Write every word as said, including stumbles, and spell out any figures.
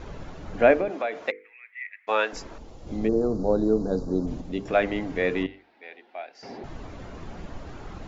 Driven by technology advance, email volume has been declining very, very fast.